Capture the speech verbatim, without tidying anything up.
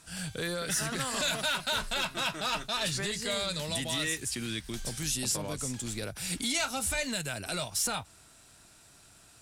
Et euh, ah non, je déconne, on l'embrasse. Didier, si tu nous écoutes. En plus, j'y ai sympa comme tout ce gars-là. Hier, Rafael Nadal. Alors, ça.